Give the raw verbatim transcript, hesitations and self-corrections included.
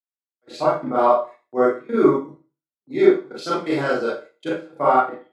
He's talking about where you, you, if somebody has a justified